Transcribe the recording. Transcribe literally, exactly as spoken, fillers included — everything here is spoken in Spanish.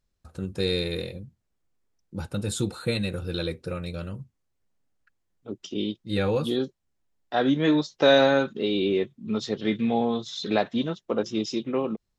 bastante, bastante subgéneros de la electrónica, ¿no? Ok. ¿Y a vos? Yo, a mí me gusta, eh, no sé, ritmos latinos, por así decirlo.